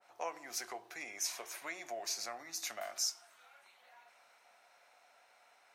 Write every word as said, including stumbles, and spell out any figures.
a musical piece for three voices and instruments.